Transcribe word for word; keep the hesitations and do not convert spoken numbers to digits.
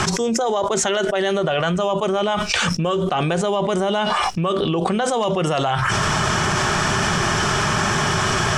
धातूंचा वापर सगळ्यात पहिल्यांदा दगडांचा वापर झाला, मग तांब्याचा वापर झाला, मग लोखंडाचा वापर झाला.